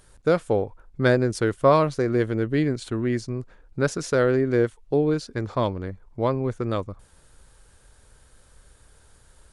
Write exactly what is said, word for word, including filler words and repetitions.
Therefore, men, in so far as they live in obedience to reason, necessarily live always in harmony, one with another.